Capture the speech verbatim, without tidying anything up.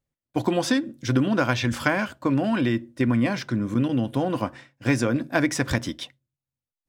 Pour commencer, je demande à Rachel Frère comment les témoignages que nous venons d'entendre résonnent avec sa pratique.